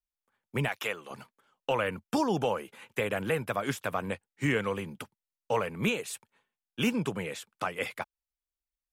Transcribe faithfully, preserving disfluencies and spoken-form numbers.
Minä kellon. Olen Puluboy, teidän lentävä ystävänne, hieno lintu. Olen mies. Lintumies, tai ehkä